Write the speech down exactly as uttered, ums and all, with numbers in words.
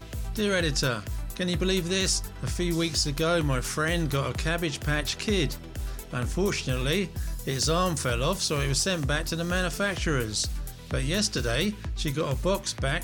Dear editor, can you believe this? A few weeks ago my friend got a Cabbage Patch Kid. Unfortunately, its arm fell off, so it was sent back to the manufacturers. But yesterday she got a box back